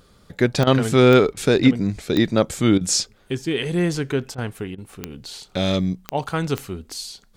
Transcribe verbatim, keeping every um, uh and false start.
Good town coming, for, for coming, eating, for eating up foods. It's, it is a good time for eating foods. Um, All kinds of foods.